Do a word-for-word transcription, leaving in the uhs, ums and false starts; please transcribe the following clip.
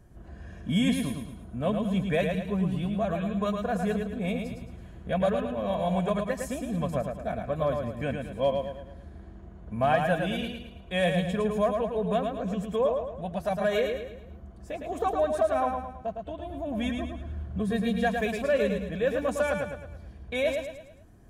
Isso não nos impede de corrigir um barulho no banco traseiro do cliente. É um barulho, uma mão de obra até simples, moçada, cara, para nós mecânicos, óbvio. Mas ali, é, a gente tirou o fora, colocou o banco, ajustou, vou passar para ele, sem custo algum adicional. Está tudo envolvido nos que a gente já fez para ele, beleza, moçada? Este